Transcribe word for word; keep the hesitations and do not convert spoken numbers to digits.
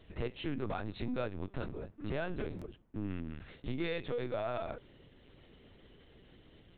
대출도 많이 증가하지 못하는 거예요. 제한적인 거죠. 음. 이게 저희가